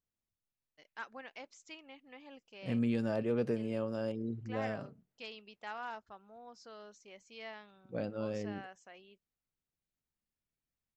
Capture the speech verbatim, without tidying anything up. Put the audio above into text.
Ah, bueno, Epstein es- no es el El que, millonario que tenía el, una isla, claro, que invitaba a famosos y hacían bueno, el, cosas ahí.